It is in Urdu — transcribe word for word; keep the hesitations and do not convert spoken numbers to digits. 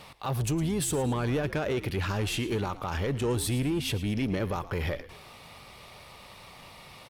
افجویی صومالیہ کا ایک رہائشی علاقہ ہے جو زیریں شبیلی میں واقع ہے۔